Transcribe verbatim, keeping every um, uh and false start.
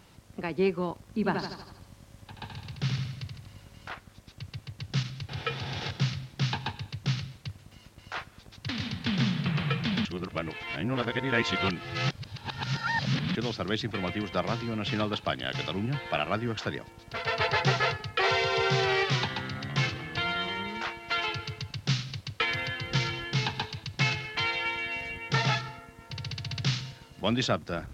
gallego y vasco. Urbano, en una taquería Isiton. Que dels serveis informatius de Ràdio Nacional d'Espanya a Catalunya per a Ràdio Exterior. Bon dissabte.